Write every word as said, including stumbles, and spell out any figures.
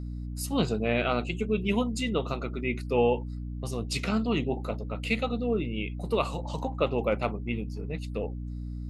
そうですよね。あの、結局日本人の感覚でいくと、まあ、その時間通り動くかとか、計画通りにことがは運ぶかどうかで多分見るんですよね、きっと。